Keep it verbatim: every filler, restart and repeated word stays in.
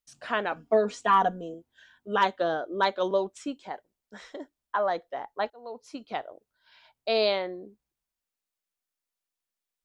kind of burst out of me like a like a little tea kettle. I like that, like a little tea kettle. And